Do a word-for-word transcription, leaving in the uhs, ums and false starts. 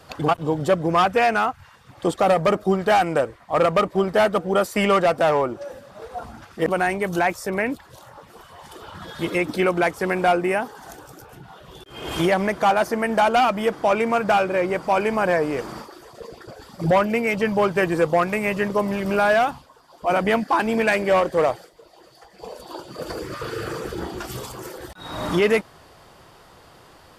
जब घुमाते हैं ना तो उसका रबर फूलता है अंदर, और रबर फूलता है तो पूरा सील हो जाता है होल। ये बनाएंगे ब्लैक सीमेंट, ये एक किलो ब्लैक सीमेंट डाल दिया। ये हमने काला सीमेंट डाला, अब ये पॉलीमर डाल रहे हैं। ये पॉलीमर है, ये बॉन्डिंग एजेंट बोलते हैं जिसे। बॉन्डिंग एजेंट को मिलाया और अभी हम पानी मिलाएंगे और थोड़ा। ये देख